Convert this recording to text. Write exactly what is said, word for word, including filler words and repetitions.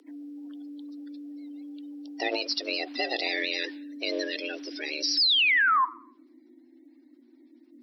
There needs to be a pivot area in the middle of the phrase.